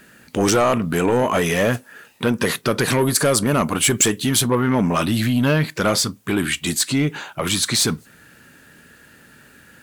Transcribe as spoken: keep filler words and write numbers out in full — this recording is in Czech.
pořád bylo a je ten te- ta technologická změna, protože předtím se bavíme o mladých vínech, která se pily vždycky a vždycky se